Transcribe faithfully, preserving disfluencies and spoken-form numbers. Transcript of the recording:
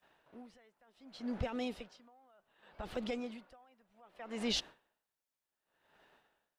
où c'est un film qui nous permet effectivement euh, parfois de gagner du temps et de pouvoir faire des échanges.